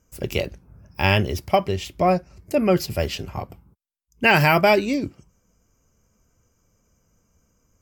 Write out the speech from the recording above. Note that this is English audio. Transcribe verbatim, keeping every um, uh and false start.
again, and is published by the Motivation Hub. Now, how about you?